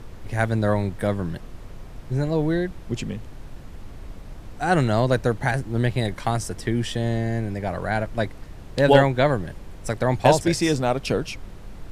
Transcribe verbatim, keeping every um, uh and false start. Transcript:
like having their own government. Isn't that a little weird? What you mean? I don't know. Like they're pass they're making a constitution and they got a ratify. Like they have well, their own government. It's like their own politics. S B C is not a church.